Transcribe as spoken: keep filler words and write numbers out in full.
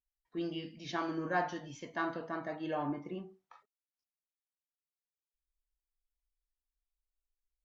quindi diciamo in un raggio di settanta ottanta chilometri.